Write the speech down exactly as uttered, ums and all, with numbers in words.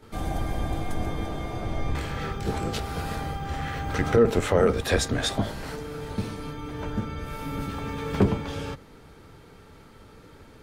Prepare to fire the test missile.